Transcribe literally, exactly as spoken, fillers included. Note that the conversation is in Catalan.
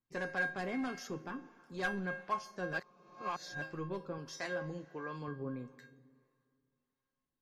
Mentre preparem el sopar, hi ha una posta de closa que provoca un cel amb un color molt bonic.